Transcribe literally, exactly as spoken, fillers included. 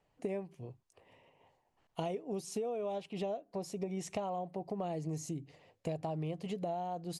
Tempo. Aí o seu eu acho que já conseguiria escalar um pouco mais nesse tratamento de dados,